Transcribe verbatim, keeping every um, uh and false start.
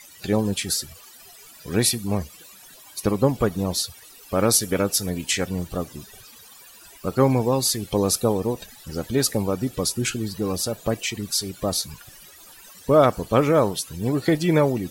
Смотрел на часы. Уже седьмой. С трудом поднялся. Пора собираться на вечернюю прогулку. Пока умывался и полоскал рот, за плеском воды послышались голоса падчерицы и пасынка. «Папа, пожалуйста, не выходи на улицу.